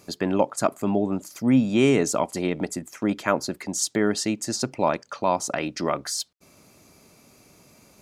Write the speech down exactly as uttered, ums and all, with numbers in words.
has been locked up for more than three years after he admitted three counts of conspiracy to supply Class A drugs.